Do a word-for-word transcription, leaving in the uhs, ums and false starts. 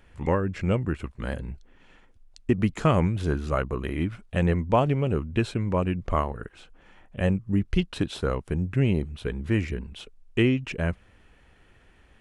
large numbers of men, it becomes, as I believe, an embodiment of disembodied powers, and repeats itself in dreams and visions, age after